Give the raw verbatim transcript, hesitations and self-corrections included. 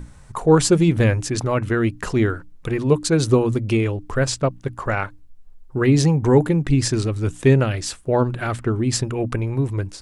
The course of events is not very clear, but it looks as though the gale pressed up the crack, raising broken pieces of the thin ice formed after recent opening movements.